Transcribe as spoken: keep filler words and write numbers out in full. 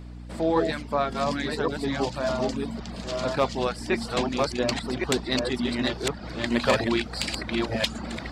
four M five outlays, a couple of six O needs to be put into the unit in a couple weeks.